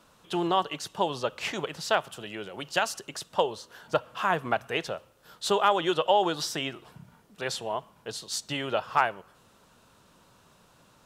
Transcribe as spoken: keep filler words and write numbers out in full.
do not expose the cube itself to the user. We just expose the Hive metadata. So our user always sees this one. It's still the Hive